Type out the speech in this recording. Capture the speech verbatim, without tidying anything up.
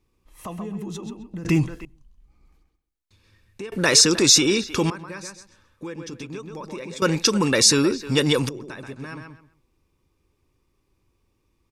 Phóng viên Vũ Dũng đưa tin. Tiếp đại sứ Thụy Sĩ Thomas Gass, quyền Chủ tịch nước Võ Thị Ánh Xuân chúc mừng đại sứ nhận nhiệm vụ tại Việt Nam.